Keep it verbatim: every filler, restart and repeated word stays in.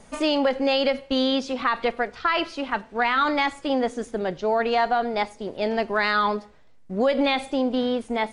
With native bees, you have different types. You have ground nesting. This is the majority of them, nesting in the ground. Wood nesting bees, nesting